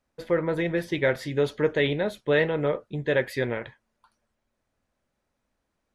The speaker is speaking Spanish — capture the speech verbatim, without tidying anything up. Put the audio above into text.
formas de investigar si dos proteínas pueden o no interaccionar.